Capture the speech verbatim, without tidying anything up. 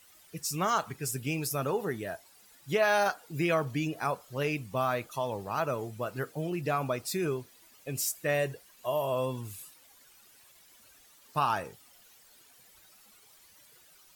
It's not, because the game is not over yet. Yeah, they are being outplayed by Colorado, but they're only down by two instead of five.